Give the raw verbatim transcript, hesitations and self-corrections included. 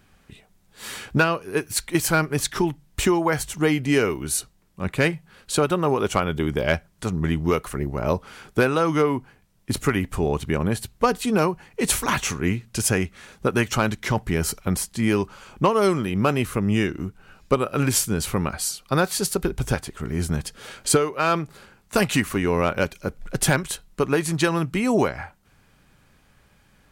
Now, it's it's um it's called Pure West Radios, okay? So I don't know what they're trying to do there. It doesn't really work very well. Their logo is pretty poor, to be honest. But, you know, it's flattery to say that they're trying to copy us and steal not only money from you, but uh, listeners from us. And that's just a bit pathetic, really, isn't it? So, um, thank you for your uh, uh, attempt. But, ladies and gentlemen, be aware.